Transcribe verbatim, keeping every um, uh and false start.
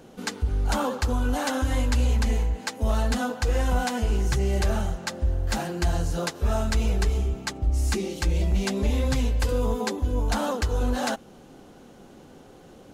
Au kuna wengine wanapewa hizira kanazopa mimi, sijui ni mimi tu au kuna